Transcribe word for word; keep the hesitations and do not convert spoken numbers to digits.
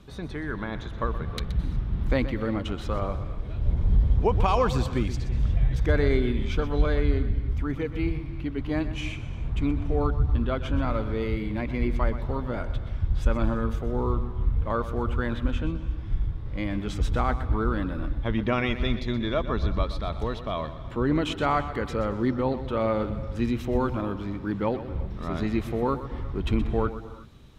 This interior matches perfectly. Thank you very much. It's, uh, what power's this beast? It's got a Chevrolet three fifty cubic inch tune port induction out of a nineteen eighty-five Corvette, seven hundred four R four transmission, and just a stock rear end in it. Have you done anything tuned it up, or is it about stock horsepower? Pretty much stock. It's a rebuilt uh, Z Z four, not a rebuilt. It's right. A Z Z four with a tune port